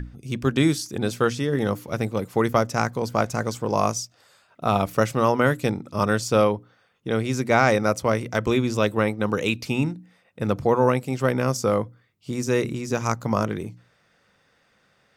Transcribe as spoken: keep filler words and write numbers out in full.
he produced in his first year, you know, I think like forty-five tackles, five tackles for loss, uh, freshman All-American honor. So, you know, he's a guy, and that's why he, I believe he's like ranked number eighteen in the portal rankings right now. So he's a he's a hot commodity.